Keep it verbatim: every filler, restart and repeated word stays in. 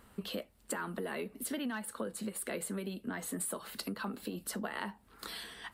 kit down below. It's really nice quality viscose and really nice and soft and comfy to wear.